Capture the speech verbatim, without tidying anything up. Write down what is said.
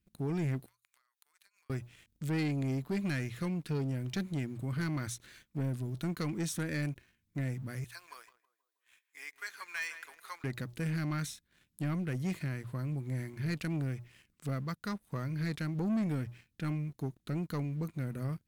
của Liên Hiệp Quốc vào cuối tháng mười vì nghị quyết này không thừa nhận trách nhiệm của Hamas về vụ tấn công Israel ngày bảy tháng mười. Nghị quyết hôm nay cũng không đề cập tới Hamas, nhóm đã giết hại khoảng một nghìn hai trăm người và bắt cóc khoảng hai trăm bốn mươi người trong cuộc tấn công bất ngờ đó.